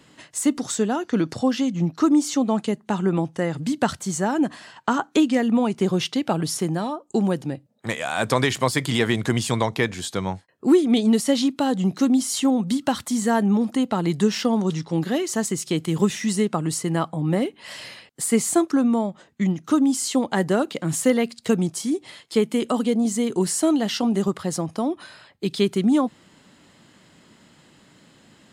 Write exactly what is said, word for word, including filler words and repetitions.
C'est pour cela que le projet d'une commission d'enquête parlementaire bipartisane a également été rejeté par le Sénat au mois de mai. Mais attendez, je pensais qu'il y avait une commission d'enquête, justement. Oui, mais il ne s'agit pas d'une commission bipartisane montée par les deux chambres du Congrès, ça c'est ce qui a été refusé par le Sénat en mai. C'est simplement une commission ad hoc, un select committee, qui a été organisée au sein de la Chambre des représentants et qui a été mis en